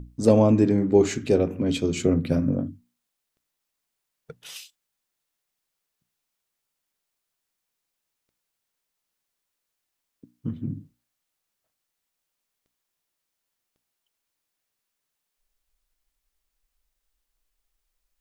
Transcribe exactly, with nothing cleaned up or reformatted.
Zaman dilimi boşluk yaratmaya çalışıyorum kendime. Hı hı.